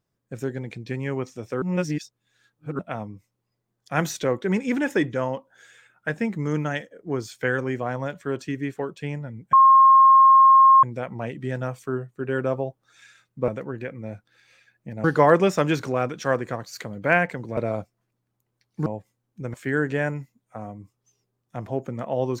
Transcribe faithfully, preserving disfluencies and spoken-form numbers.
if they're going to continue with the third disease. Um, I'm stoked. I mean, even if they don't, I think Moon Knight was fairly violent for a T V fourteen, and, and that might be enough for, for Daredevil. But that we're getting the, you know, regardless, I'm just glad that Charlie Cox is coming back. I'm glad, uh, you know, the fear again. Um, I'm hoping that all those